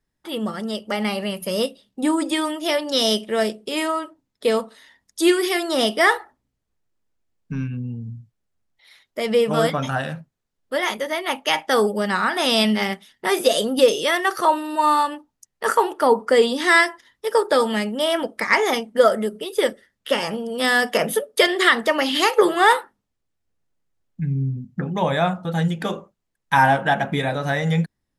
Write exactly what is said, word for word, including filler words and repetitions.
Thì mở nhạc bài này này sẽ du dương theo nhạc rồi yêu kiểu chill theo nhạc á. Ừm, Tại vì tôi với còn thấy với lại tôi thấy là ca từ của nó nè là nó giản dị á, nó không ờ, nó không cầu kỳ ha. Cái câu từ mà nghe một cái là gợi được cái sự cảm ờ, cảm xúc chân thành trong bài hát luôn á. ừm, đúng rồi á, tôi thấy những câu à đặc, đặc biệt là tôi thấy những